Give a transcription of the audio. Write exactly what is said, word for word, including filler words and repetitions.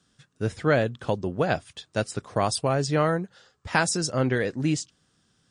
The thread, called the weft, that's the crosswise yarn, passes under at least